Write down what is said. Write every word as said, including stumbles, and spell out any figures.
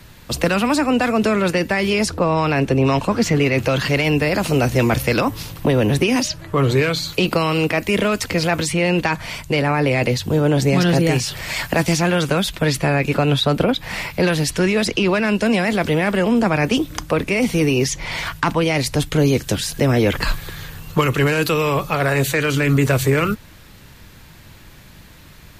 Te los vamos a contar con todos los detalles con Antoni Monjo, que es el director gerente de la Fundación Barceló. Muy buenos días. Buenos días. Y con Katy Roig, que es la presidenta de la Baleares. Muy buenos días, buenos Katy. Días. Gracias a los dos por estar aquí con nosotros en los estudios. Y bueno, Antonio, a ver, la primera pregunta para ti. ¿Por qué decidís apoyar estos proyectos de Mallorca? Bueno, primero de todo, agradeceros la invitación.